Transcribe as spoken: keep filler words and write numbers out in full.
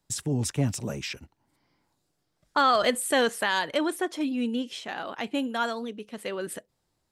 Fool's cancellation. Oh, it's so sad. It was such a unique show. I think not only because it was